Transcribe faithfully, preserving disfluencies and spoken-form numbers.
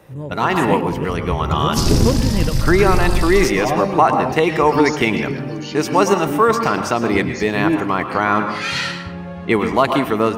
But I knew what was really going on. Creon and Tiresias were plotting to take over the kingdom. This wasn't the first time somebody had been after my crown. It was lucky for those